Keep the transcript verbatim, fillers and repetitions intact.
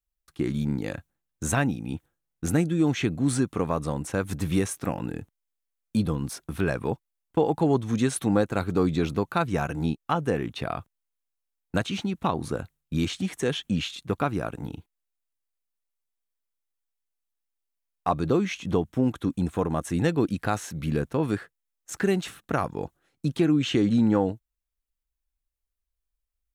linie. Za nimi znajdują się guzy prowadzące w dwie strony. Idąc w lewo, po około dwudziestu metrach dojdziesz do kawiarni Adelcia. Naciśnij pauzę, jeśli chcesz iść do kawiarni. Aby dojść do punktu informacyjnego i kas biletowych, skręć w prawo i kieruj się linią